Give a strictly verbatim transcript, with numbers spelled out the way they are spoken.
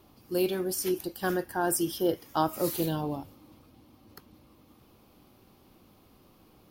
Later received a kamikaze hit off Okinawa.